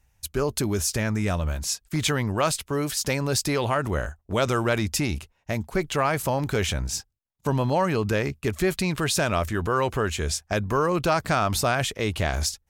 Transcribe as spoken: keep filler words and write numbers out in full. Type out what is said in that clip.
It's built to withstand the elements, featuring rust-proof stainless steel hardware, weather-ready teak, and quick-dry foam cushions. For Memorial Day, get fifteen percent off your Burrow purchase at burrow dot com slash acast